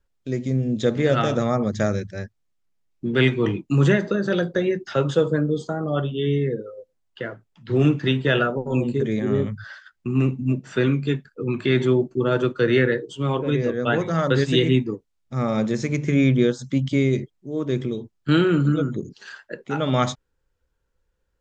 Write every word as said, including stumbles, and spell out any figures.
लेकिन जब भी आता है हाँ धमाल मचा देता है। बिल्कुल, मुझे तो ऐसा लगता है ये थग्स ऑफ हिंदुस्तान और ये अ, क्या धूम थ्री के अलावा धूम उनके थ्री, पूरे हाँ। मु- मु- फिल्म के उनके जो पूरा जो करियर है उसमें और कोई करियर है दबा वो तो, नहीं है, हाँ, बस जैसे कि, यही दो। हाँ, जैसे कि थ्री इडियट्स, पीके, वो देख लो। हम्म मतलब हम्म। तीनों मास्टर।